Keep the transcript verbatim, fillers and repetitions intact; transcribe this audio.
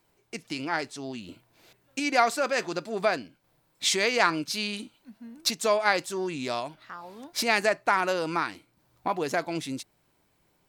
一定要注意。医疗设备股的部分，血氧机这周要注意哦。好，现在在大热卖，我不会再恭喜